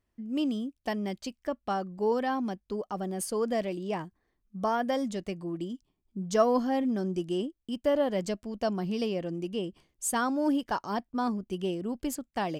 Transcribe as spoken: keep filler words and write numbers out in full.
ಪದ್ಮಿನಿ ತನ್ನ ಚಿಕ್ಕಪ್ಪ ಗೋರಾ ಮತ್ತು ಅವನ ಸೋದರಳಿಯ ಬಾದಲ್ ಜೊತೆಗೂಡಿ ಜೌಹರ್ ನೊಂದಿಗೆ ಇತರ ರಜಪೂತ ಮಹಿಳೆಯರೊಂದಿಗೆ ಸಾಮೂಹಿಕ ಆತ್ಮಾಹುತಿಗೆ ರೂಪಿಸುತ್ತಾಳೆ.